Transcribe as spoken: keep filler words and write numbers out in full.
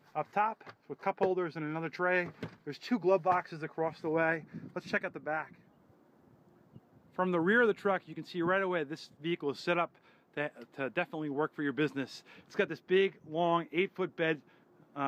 Up top, with cup holders and another tray. There's two glove boxes across the way. Let's check out the back. From the rear of the truck, you can see right away this vehicle is set up to, to definitely work for your business. It's got this big, long, eight foot bed